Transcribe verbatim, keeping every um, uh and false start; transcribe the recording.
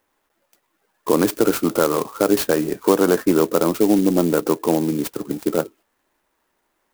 Con este resultado, Harry Saye fue reelegido para un segundo mandato como ministro principal.